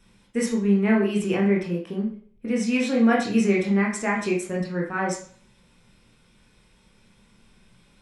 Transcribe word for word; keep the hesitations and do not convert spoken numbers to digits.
This will be no easy undertaking. It is usually much easier to enact statutes than to revise